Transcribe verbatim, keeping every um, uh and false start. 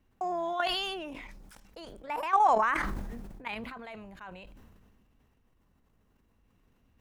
โอ้ยอีกแล้วเหรอวะไหนมึงทำอะไรมึงคราวนี้